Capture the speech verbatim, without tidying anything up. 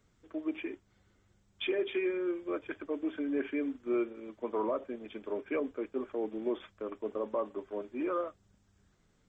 publice, ceea ce aceste produse nefiind controlate nici într-un fel, pe el fraudulos per contrabandă frontieră,